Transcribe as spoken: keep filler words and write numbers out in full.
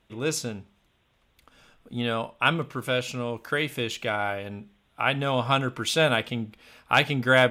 listen, you know, I'm a professional crayfish guy, and I know one hundred percent I can I can grab